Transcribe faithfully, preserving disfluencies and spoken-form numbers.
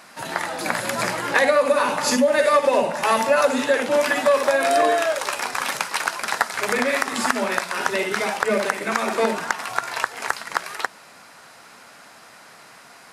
Eccolo qua, Simone Gobbo, applausi del pubblico per lui. Complimenti Simone, atletica, io tecnico Marco.